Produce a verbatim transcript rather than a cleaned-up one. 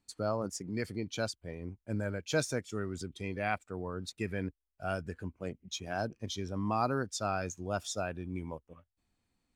spell and significant chest pain. And then a chest x-ray was obtained afterwards, given uh, the complaint that she had. And she has a moderate sized left-sided pneumothorax.